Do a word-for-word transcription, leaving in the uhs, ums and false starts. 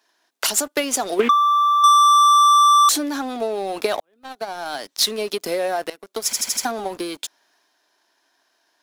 다섯 배 이상 올 순 항목에 얼마가 증액이 되어야 되고 또 새 항목이